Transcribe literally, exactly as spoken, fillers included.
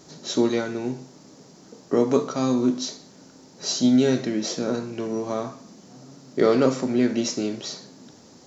Soliano, Robet Carr Woods Senior and Theresa Noronha you are not familiar with these names